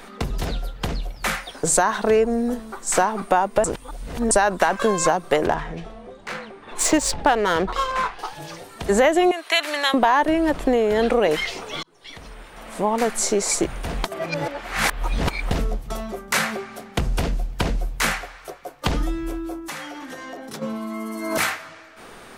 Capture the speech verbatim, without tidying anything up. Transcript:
Za reniny, za baba, za dadiny, za belahiny. Tsisy mpanampy. Zay zegny ny telo minambary agnatin'ny andro raiky. Vola tsisy.